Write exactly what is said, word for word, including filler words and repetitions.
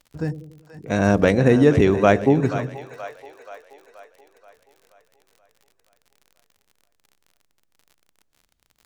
À, bạn có thể giới thiệu vài cuốn được không?